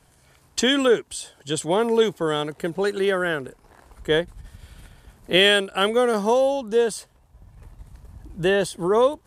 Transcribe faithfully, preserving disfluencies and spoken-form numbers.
two loops, just one loop around it, completely around it, okay? And I'm going to hold this, this rope